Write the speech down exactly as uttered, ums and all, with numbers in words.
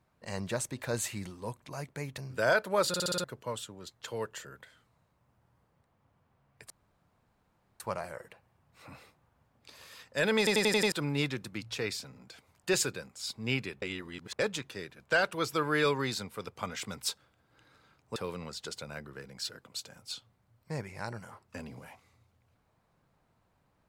And just because he looked like Baton? That wasn't Sisyphos who was tortured. It's what I heard. Enemy system needed to be chastened. Dissidents needed to be re-educated. That was the real reason for the punishments. Beethoven was just an aggravating circumstance. Maybe, I don't know. Anyway.